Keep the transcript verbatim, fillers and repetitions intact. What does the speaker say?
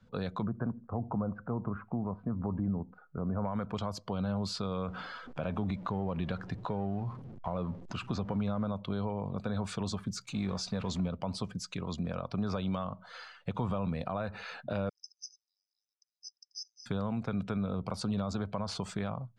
jakoby ten, toho Komenského trošku vlastně odinut. My ho máme pořád spojeného s pedagogikou a didaktikou, ale trošku zapomínáme na, tu jeho, na ten jeho filozofický vlastně rozměr, pansofický rozměr a to mě zajímá jako velmi, ale eh, film, ten, ten pracovní název je Pana Sofia